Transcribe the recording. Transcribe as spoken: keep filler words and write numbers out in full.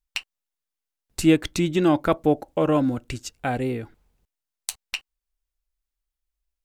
Tiek tijno kapok oromo tich ariyo